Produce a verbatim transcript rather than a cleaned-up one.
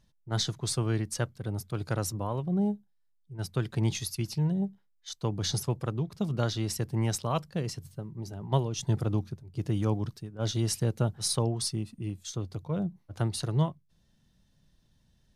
Наши вкусовые рецепторы настолько разбалованные и настолько нечувствительные, что большинство продуктов, даже если это не сладкое, если это, там, не знаю, молочные продукты, там, какие-то йогурты, даже если это соус и, и что-то такое, там все равно